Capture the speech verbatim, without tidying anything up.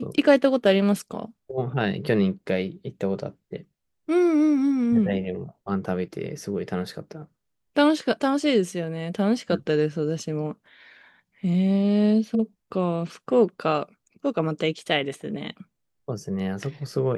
と、行かれたことありますか？はい、去年一回行ったことあって、うんうんうんうん。タイでもパン食べて、すごい楽しかった。楽しか、楽しいですよね。楽しかったです、私も。へえ、そっか、福岡。福岡また行きたいですね。そうですね、あそこすご